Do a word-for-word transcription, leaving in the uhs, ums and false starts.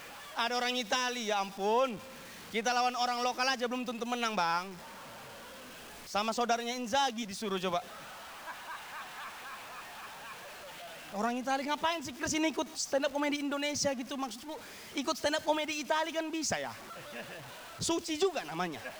Ada orang Italia, ya ampun. Kita lawan orang lokal aja belum tentu menang, Bang. Sama saudaranya Inzaghi disuruh coba. Orang Italia ngapain sih kesini ikut stand up komedi Indonesia gitu? Maksudmu ikut stand up komedi Italia kan bisa ya? Suci juga namanya.